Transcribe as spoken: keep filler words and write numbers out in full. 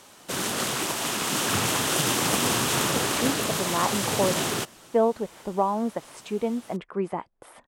The streets of the Latin Quarter filled with throngs of students and grisettes.